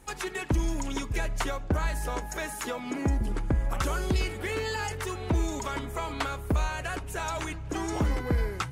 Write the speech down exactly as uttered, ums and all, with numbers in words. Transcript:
What you do when you get your price or face your move? I don't need green light to move, I'm from my father, that's how we do.